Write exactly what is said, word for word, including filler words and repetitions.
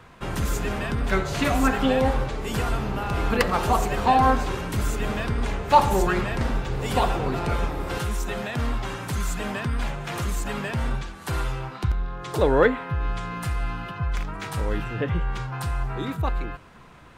Go sit on my floor, put it in my fucking cars. Fuck Rory. Fuck Rory's go. Hello, Rory. How are you today? Are you fucking